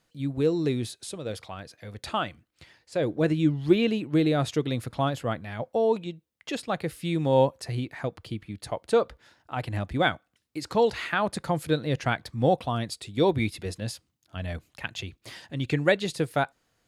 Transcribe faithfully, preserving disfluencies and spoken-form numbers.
you will lose some of those clients over time. So whether you really, really are struggling for clients right now, or you'd just like a few more to he- help keep you topped up, I can help you out. It's called How to Confidently Attract More Clients to Your Beauty Business. I know, catchy. And you can register for